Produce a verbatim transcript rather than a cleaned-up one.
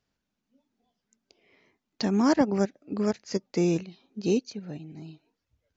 тамара гварцетели дети войны